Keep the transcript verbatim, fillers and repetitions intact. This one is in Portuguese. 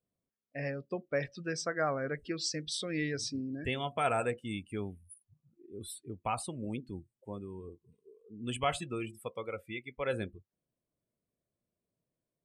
É, eu tô perto dessa galera que eu sempre sonhei, assim, né? Tem uma parada que, que eu, eu, eu passo muito quando... Nos bastidores de fotografia, que, por exemplo...